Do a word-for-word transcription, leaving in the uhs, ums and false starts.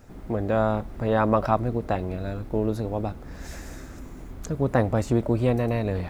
เหมือนจะพยายามบังคับให้กูแต่งอย่างแล้วกูรู้สึกว่าแบบถ้ากูแต่งไปชีวิตกูเหี้ยแน่ๆเลย